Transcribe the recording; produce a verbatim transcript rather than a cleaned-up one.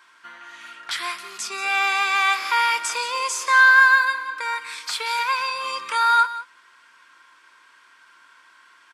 纯洁吉祥的雪